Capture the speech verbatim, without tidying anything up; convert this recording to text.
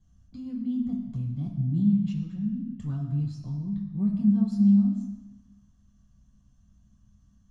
Do you mean that they let mere children, twelve years old, work in those mills?